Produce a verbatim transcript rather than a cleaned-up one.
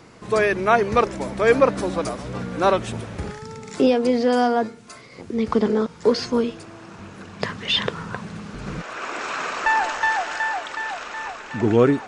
To je najmrtvo, to je mrtvo za nas, naročito. Ja bih željela neko da me usvoji, da bih željela. Govori